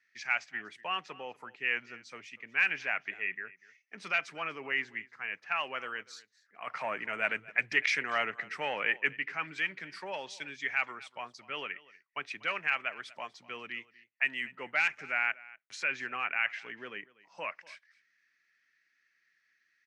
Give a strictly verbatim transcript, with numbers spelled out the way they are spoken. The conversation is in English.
has to be responsible for kids, and so she can manage that behavior. And so that's one of the ways we kind of tell whether it's, I'll call it, you know, that addiction or out of control. It, it becomes in control as soon as you have a responsibility. Once you don't have that responsibility and you go back to that, it says you're not actually really hooked.